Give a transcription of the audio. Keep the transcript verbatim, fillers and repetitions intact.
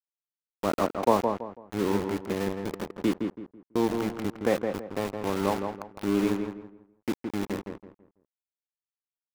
But of course, we will be guaranteed to be prepared for long during